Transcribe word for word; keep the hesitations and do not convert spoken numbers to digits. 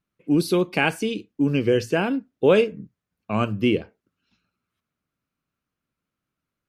uso casi universal hoy en día.